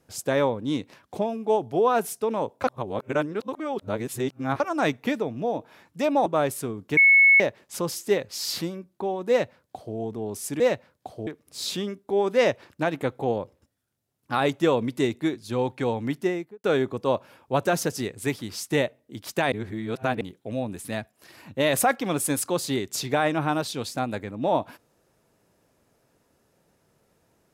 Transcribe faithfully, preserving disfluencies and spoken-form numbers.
したように、今後ボアズとの関わりのところだけ正義が張らないけども、でもアドバイスを受けて、そして信仰で行動する、信仰で何かこう相手を見ていく、状況を見ていくということを私たちぜひしていきたいというふうに思うんですね。えー、さっきもですね少し違いの話をしたんだけども、